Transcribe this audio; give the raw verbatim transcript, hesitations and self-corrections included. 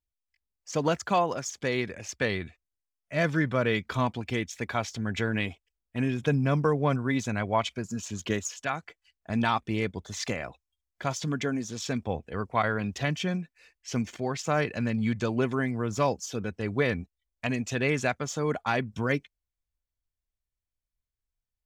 So let's call a spade a spade. Everybody complicates the customer journey, and it is the number one reason I watch businesses get stuck and not be able to scale. Customer journeys are simple. They require intention, some foresight, and then you delivering results so that they win. And in today's episode, I break